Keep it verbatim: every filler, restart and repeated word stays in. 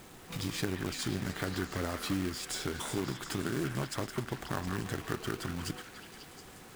Dzisiaj właściwie na każdej parafii jest chór, który no, całkiem poprawnie interpretuje tę muzykę.